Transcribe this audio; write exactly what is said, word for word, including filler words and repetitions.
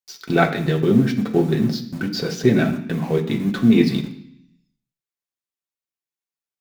Es lag in der römischen Provinz Byzacena im heutigen Tunesien.